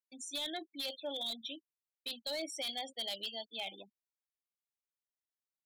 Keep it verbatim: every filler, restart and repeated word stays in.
El anciano Pietro Longi pintó escenas de la vida diaria.